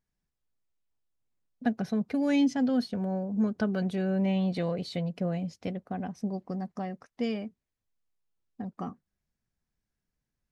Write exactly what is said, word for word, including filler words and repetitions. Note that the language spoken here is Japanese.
なんかその共演者同士ももう多分じゅうねん以上一緒に共演してるからすごく仲良くて、なんか